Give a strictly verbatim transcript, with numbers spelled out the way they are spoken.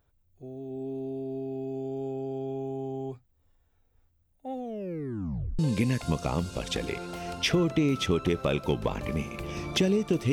गिनत मुकाम पर चले, छोटे छोटे पल को बांटने चले तो थे